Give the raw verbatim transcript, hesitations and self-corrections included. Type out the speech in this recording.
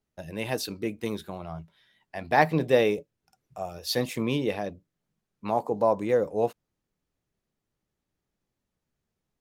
and they had some big things going on. And back in the day, uh, Century Media had Marco Barbieri off